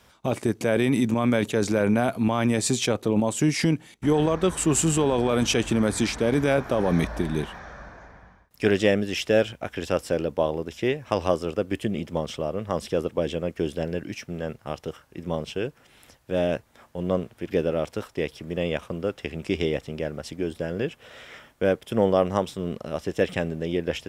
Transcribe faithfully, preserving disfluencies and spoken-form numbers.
Atletlərin idman mərkəzlərinə maneəsiz çatdırılması üçün yollarda xüsusi zolaqların çəkilməsi işləri də davam etdirilir. Görəcəyimiz işlər akkreditasiya ilə bağlıdır ki, hal-hazırda bütün idmançıların, hansı ki Azərbaycana gözlənilir üç mindən artıq idmançı və ondan bir qədər artıq, deyək ki, minə yaxında texniki heyətin gəlməsi gözlənilir və bütün onların hamısının Atletlər kəndində yerləşdirilməsi